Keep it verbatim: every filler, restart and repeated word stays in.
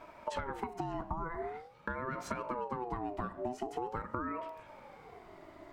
Channel fifteen or R S L W W W dot B C T V dot org.